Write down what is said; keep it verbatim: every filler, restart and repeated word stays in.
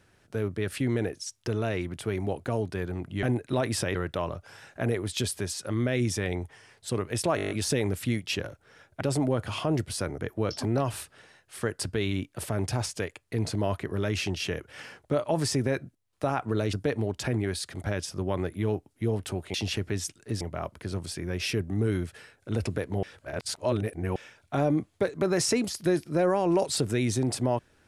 there would be a few minutes delay between what gold did and you, and like you say, you're a dollar. And it was just this amazing sort of, it's like you're seeing the future. It doesn't work one hundred percent of it. It worked enough for it to be a fantastic intermarket relationship. But obviously that that relationship is a bit more tenuous compared to the one that you're you're talking relationship is, is about, because obviously they should move a little bit more. Um, but but there seems there, there are lots of these intermarket